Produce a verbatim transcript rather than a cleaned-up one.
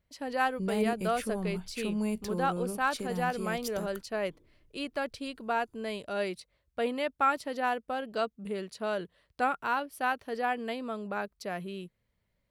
हजार रुपैया दऽ सकैत छी मुदा ओ सात हजार माँगि रहल छथि, ई तँ ठीक बात नहि अछि। पहिने पाँच हजार पर गप भेल छल तँ आब सात हजार नहि मँगबाक चाही।